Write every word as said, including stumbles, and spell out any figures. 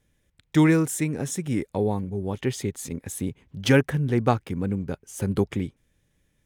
ꯇꯨꯔꯦꯜꯁꯤꯡ ꯑꯁꯤꯒꯤ ꯑꯋꯥꯡꯕ ꯋꯥꯇꯔꯁꯦꯗꯁꯤꯡ ꯑꯁꯤ ꯓꯥꯔꯈꯟꯗ ꯂꯩꯕꯥꯛꯀꯤ ꯃꯅꯨꯡꯗ ꯁꯟꯗꯣꯛꯂꯤ꯫